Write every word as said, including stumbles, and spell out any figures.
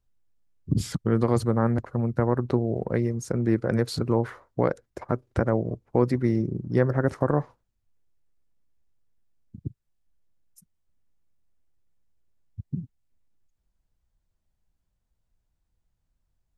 بس كل ده غصب عنك، فاهم؟ انت برضه أي إنسان بيبقى نفسه اللي هو في وقت حتى لو فاضي بيعمل حاجة تفرحه.